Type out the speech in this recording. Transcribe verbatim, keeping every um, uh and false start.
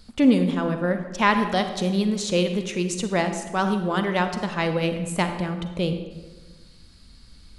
Afternoon, however, Tad had left Ginny in the shade of the trees to rest while he wandered out to the highway and sat down to think.